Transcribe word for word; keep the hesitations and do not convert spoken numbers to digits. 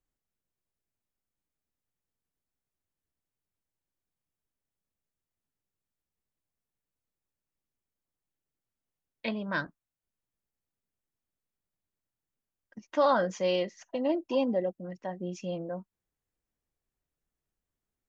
El imán. Entonces, que no entiendo lo que me estás diciendo.